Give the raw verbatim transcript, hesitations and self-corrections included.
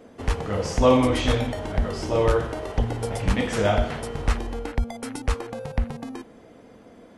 I'll go slow motion, I go slower, I can mix it up.